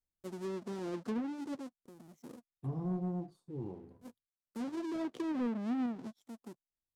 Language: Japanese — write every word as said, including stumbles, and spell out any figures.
感じで、グラウンドだったんですよ。ああ、そうなんだ。ラベンダー宮殿に行きたかっ